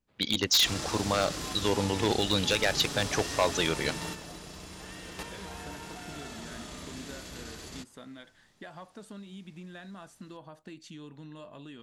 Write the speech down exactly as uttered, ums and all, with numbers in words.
bir iletişim kurma zorunluluğu olunca gerçekten çok fazla yoruyor. İnsanlar ya hafta sonu iyi bir dinlenme aslında o hafta içi yorgunluğu alıyor.